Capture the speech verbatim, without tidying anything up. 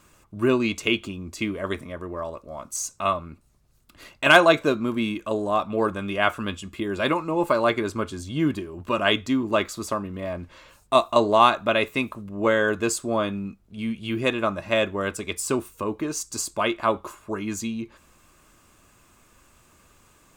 really taking to Everything Everywhere All at Once. Um, and I like the movie a lot more than the aforementioned peers. I don't know if I like it as much as you do, but I do like Swiss Army Man a, a lot. But I think where this one, you, you hit it on the head, where it's like, it's so focused despite how crazy